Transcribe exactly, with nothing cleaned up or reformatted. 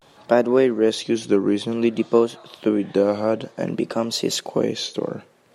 Padway rescues the recently deposed Thri Dahad and becomes his quaestor.